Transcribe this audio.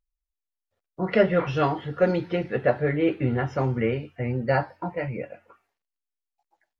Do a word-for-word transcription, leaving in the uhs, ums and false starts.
En cas d'urgence, le comité peut appeler une assemblée à une date antérieure.